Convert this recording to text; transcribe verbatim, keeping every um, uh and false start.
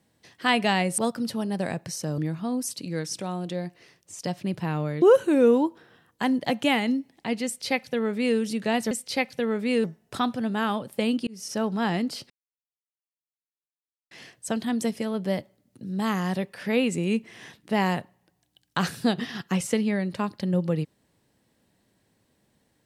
Hi guys, welcome to another episode. I'm your host, your astrologer, Stephanie Powers. Woohoo! And again, I just checked the reviews. You guys are just checked the review, pumping them out. Thank you so much. Sometimes I feel a bit mad or crazy that I sit here and talk to nobody.